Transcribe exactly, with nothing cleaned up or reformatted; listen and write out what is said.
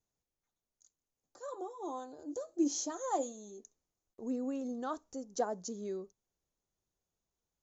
Come on, don't be shy. We will not judge you.